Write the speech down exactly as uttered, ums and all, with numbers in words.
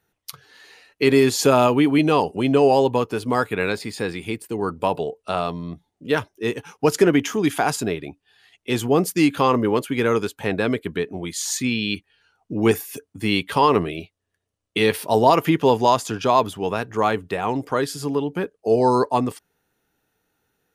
It is. Uh, we we know we know all about this market, and as he says, he hates the word bubble. Um, yeah, it, what's going to be truly fascinating is once the economy, once we get out of this pandemic a bit, and we see with the economy, if a lot of people have lost their jobs, will that drive down prices a little bit, or on the